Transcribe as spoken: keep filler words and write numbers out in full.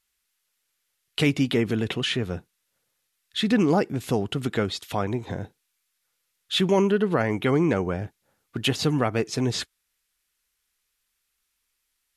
Katy gave a little shiver. She didn't like the thought of a ghost finding her. She wandered around going nowhere, with just some rabbits and a